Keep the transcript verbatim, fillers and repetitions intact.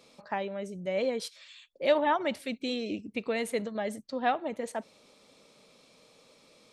trocar aí umas ideias, eu realmente fui te te conhecendo mais e tu realmente essa